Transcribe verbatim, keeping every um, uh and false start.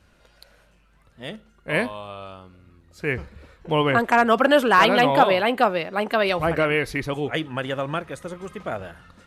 Eh? Eh? Um... Sí, molt bé. Encara no, però no és l'any, l'any no. que ve, l'any que ve, l'any que ve ja ho farem. L'any que ve, sí, segur. Ai, Maria del Mar, que estàs constipada?